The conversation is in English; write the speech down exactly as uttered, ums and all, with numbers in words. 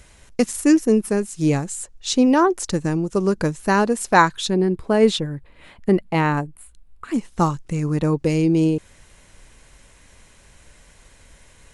If Susan says yes, she nods to them with a look of satisfaction and pleasure and adds, "I thought they would obey me."